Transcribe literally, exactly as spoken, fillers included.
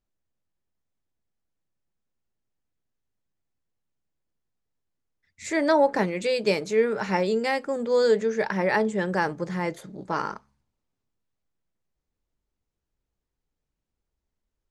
是，那我感觉这一点其实还应该更多的就是还是安全感不太足吧。